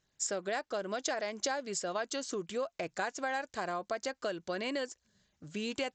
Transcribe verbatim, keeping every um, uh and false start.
सगळ्या कर्मचाऱ्यांच्या विसवाच्यो सुटयो एकाच वेळार थारावपाचे कल्पनेनच वीट येता.